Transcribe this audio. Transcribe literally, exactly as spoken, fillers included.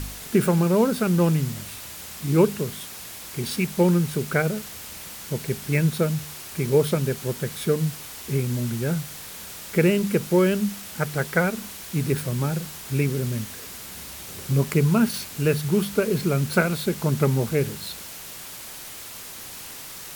Difamadores anónimos y otros que sí ponen su cara o que piensan que gozan de protección e inmunidad, creen que pueden atacar y difamar libremente. Lo que más les gusta es lanzarse contra mujeres.